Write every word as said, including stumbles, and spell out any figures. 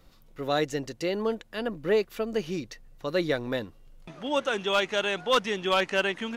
provides entertainment and a break from the heat for the young men. बहुत enjoy कर रहे हैं, बहुत ही एंजॉय कर रहे हैं क्योंकि